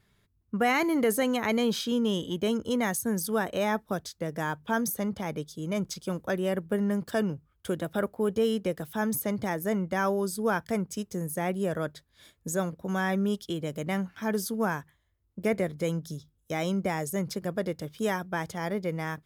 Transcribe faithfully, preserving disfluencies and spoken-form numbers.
Bayanin da zan yi a nan shi ne idan ina son zuwa airport daga Palm Center da ke nan cikin ƙwaryar birnin Kano, to da farko dai daga Palm Center zan dawo zuwa kan titin Zaria Road, zan kuma miƙe daga nan har zuwa Gadar Dangi, yayin da zan ci gaba da tafiya ba tare da na